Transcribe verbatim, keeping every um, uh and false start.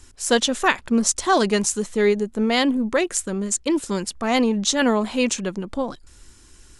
Such a fact must tell against the theory that the man who breaks them is influenced by any general hatred of Napoleon.